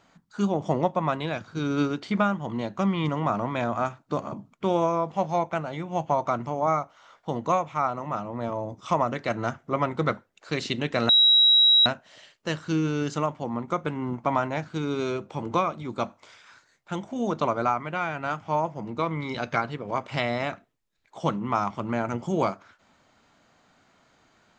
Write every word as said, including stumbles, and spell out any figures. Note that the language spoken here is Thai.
คือของผมก็ประมาณนี้แหละคือที่บ้านผมเนี่ยก็มีน้องหมาน้องแมวอะตัวตัวพอๆกันอายุพอๆกันเพราะว่าผมก็พาน้องหมาน้องแมวเข้ามาด้วยกันนะแล้วมันก็แบบเคยชินด้วยกันแล้วแต่คือสำหรับผมมันก็เป็นประมาณนี้คือผมก็อยู่กับทั้งคู่ตลอดเวลาไม่ได้นะเพราะผมก็มีอาการที่แบบว่าแพ้ขนหมาขนแมวทั้งคู่อะ